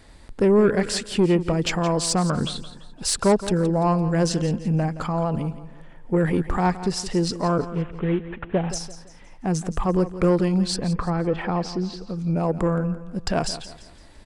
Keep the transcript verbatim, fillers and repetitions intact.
They were executed by Charles Summers, a sculptor long resident in that colony, where he practiced his art with great success, as the public buildings and private houses of Melbourne attest.